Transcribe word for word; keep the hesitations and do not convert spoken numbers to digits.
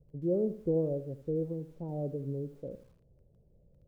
Views Dora as a favorite child of nature.